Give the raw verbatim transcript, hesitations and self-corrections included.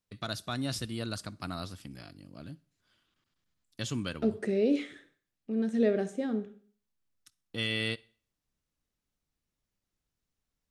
Para España serían las campanadas de fin de año, ¿vale? Es un verbo. Ok, una celebración. Eh,